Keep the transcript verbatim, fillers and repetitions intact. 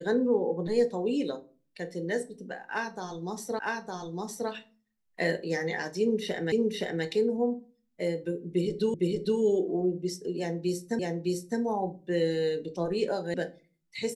يغنوا أغنية طويلة. كانت الناس بتبقى قاعدة على المسرح قاعدة على المسرح آه، يعني قاعدين في أماكن في أماكنهم آه، ب- بهدوء بهدوء وبيس يعني بيستمع يعني بيستمعوا ب- بطريقة غريبة. تحس